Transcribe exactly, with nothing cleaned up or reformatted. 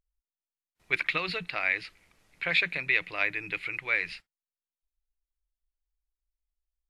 With closer ties, pressure can be applied in different ways.